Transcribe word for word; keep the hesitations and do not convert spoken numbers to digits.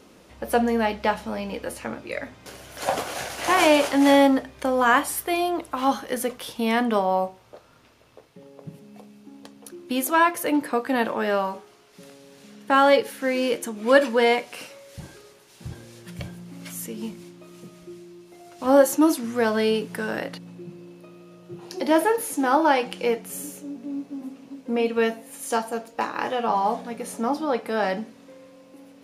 That's something that I definitely need this time of year. Okay, and then the last thing, oh, is a candle. Beeswax and coconut oil. Phthalate free, it's a wood wick. Let's see. Oh, it smells really good. It doesn't smell like it's made with stuff that's bad at all. Like, it smells really good.